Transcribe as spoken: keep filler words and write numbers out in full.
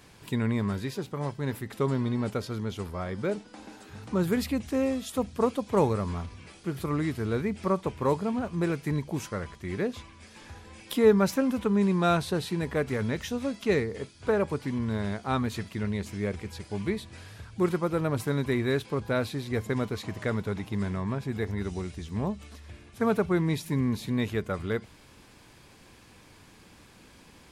κοινωνία μαζί σας, πράγμα που είναι εφικτό με μηνύματά σας μέσω Viber. Μας βρίσκεται στο πρώτο πρόγραμμα. Πληκτρολογείτε δηλαδή πρώτο πρόγραμμα με λατινικούς χαρακτήρες και μας στέλνετε το μήνυμά σας, είναι κάτι ανέξοδο, και πέρα από την άμεση επικοινωνία στη διάρκεια της εκπομπής μπορείτε πάντα να μας στέλνετε ιδέες, προτάσεις για θέματα σχετικά με το αντικείμενό μας, την τέχνη και τον πολιτισμό, θέματα που εμείς στην συνέχεια τα βλέπουμε